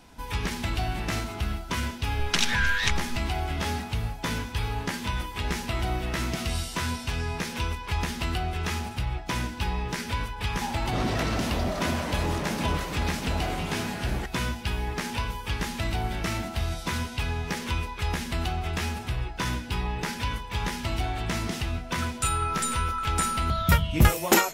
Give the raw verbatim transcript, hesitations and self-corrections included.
You know I'm